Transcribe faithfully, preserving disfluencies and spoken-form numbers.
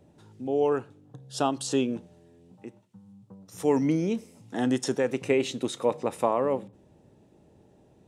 more something it, for me, and it's a dedication to Scott LaFaro.